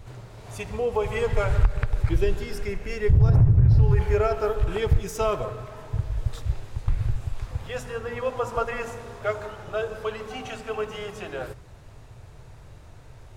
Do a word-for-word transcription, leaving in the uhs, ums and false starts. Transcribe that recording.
седьмого века в Византийской империи к власти пришел император Лев Исавр. Если на него посмотреть как на политического деятеля,